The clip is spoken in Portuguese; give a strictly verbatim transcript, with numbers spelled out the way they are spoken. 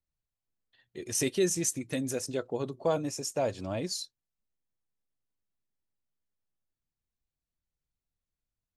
Eu sei que existem tênis assim de acordo com a necessidade, não é isso?